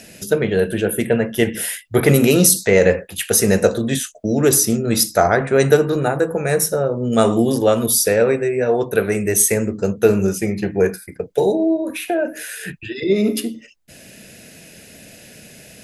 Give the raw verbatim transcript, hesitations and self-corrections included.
Justamente, né? Tu já fica naquele. Porque ninguém espera, que tipo assim, né? Tá tudo escuro assim no estádio, aí do do nada começa uma luz lá no céu e daí a outra vem descendo cantando assim, tipo, aí tu fica, poxa, gente.